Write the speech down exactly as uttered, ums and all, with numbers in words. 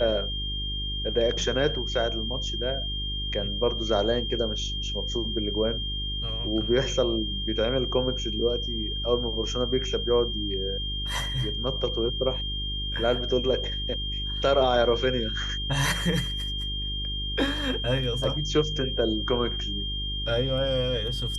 الرياكشنات وساعة الماتش ده كان برضو زعلان كده، مش مش مبسوط بالاجوان. اه كان وبيحصل بيتعمل كوميكس دلوقتي، اول ما برشلونة بيكسب يقعد ي- يتنطط ويفرح. العيال بتقول لك طرقع يا رافينيا. ايوه صح. اكيد شفت انت الكوميكس دي. ايوه ايوه أيوة، شفت.